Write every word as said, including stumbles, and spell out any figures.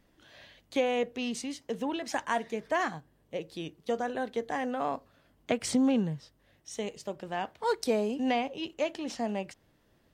Και επίσης δούλεψα αρκετά εκεί. Και όταν λέω αρκετά εννοώ έξι μήνες σε, στο ΚΔΑΠ. Οκ. Okay. Ναι, έκλεισαν έξι.